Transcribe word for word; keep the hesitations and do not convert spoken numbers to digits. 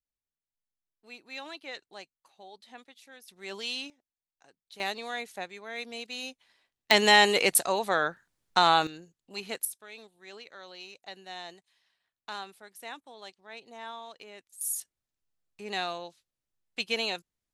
We we only get like cold temperatures really uh, January, February maybe, and then it's over. Um, we hit spring really early, and then um, for example, like right now it's you know beginning of